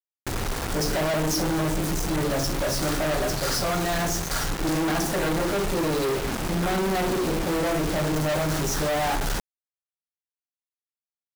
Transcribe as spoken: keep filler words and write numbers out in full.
pues cada vez son más difíciles la situación para las personas y demás, pero yo creo que no hay nadie que pueda dejar de dar, aunque sea